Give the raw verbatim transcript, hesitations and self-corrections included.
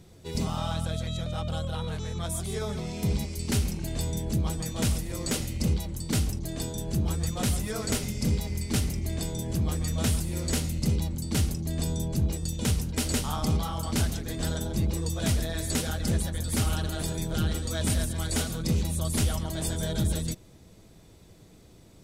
Mas a gente anda pra trás, mas mesmo assim eu ri. Mas mesmo assim eu ri. Mas mesmo assim eu ri. Mas mesmo assim eu ri. Arrumar uma cativa em cada currículo progresso. Diário recebendo salário, nós se livrarem do excesso. Mas ando lixo social, uma perseverança de